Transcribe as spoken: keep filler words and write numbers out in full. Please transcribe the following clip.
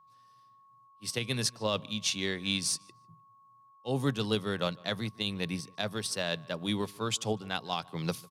He's taken this club each year. He's over-delivered on everything that he's ever said that we were first told in that locker room. The